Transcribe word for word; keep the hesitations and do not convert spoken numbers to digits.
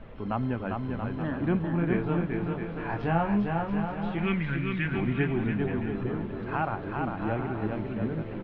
또 남녀 갈등 이런 부분에 대해서 가장 지금 현재 논의되고 있는 내용을 잘 알고 이야기를 해주시면